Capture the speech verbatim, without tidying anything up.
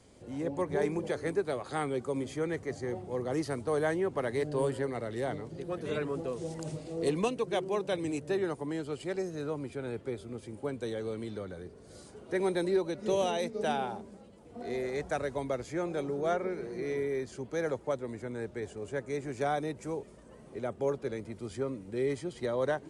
Y es porque hay mucha gente trabajando, hay comisiones que se organizan todo el año para que esto hoy sea una realidad, ¿no? ¿Y cuánto será el monto? El monto que aporta el Ministerio en los convenios sociales es de dos millones de pesos, unos cincuenta y algo de mil dólares. Tengo entendido que toda esta, eh, esta reconversión del lugar eh, supera los cuatro millones de pesos, o sea que ellos ya han hecho el aporte de la institución de ellos y ahora